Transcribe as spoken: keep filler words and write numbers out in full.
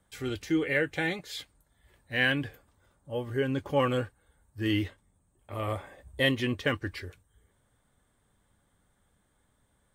for the two air tanks, and over here in the corner, the uh, engine temperature.